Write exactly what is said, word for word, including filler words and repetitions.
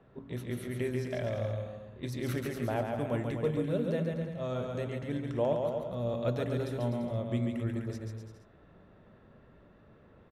if if it is uh, is if it is mapped to multiple users, then uh, then it will block uh, other users from uh, being included in the system.